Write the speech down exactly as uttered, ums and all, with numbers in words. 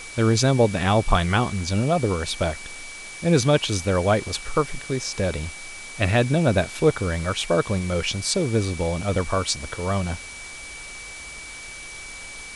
They resembled the Alpine mountains in another respect, inasmuch as their light was perfectly steady, and had none of that flickering or sparkling motion so visible in other parts of the corona.